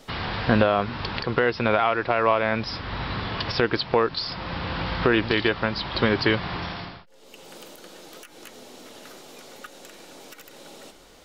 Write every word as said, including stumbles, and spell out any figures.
And uh, comparison of the outer tie rod ends, circuit supports, pretty big difference between the two.